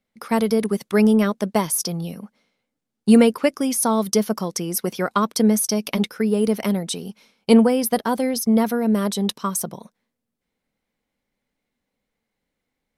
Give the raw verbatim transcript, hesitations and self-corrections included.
credited with bringing out the best in you. You may quickly solve difficulties with your optimistic and creative energy in ways that others never imagined possible.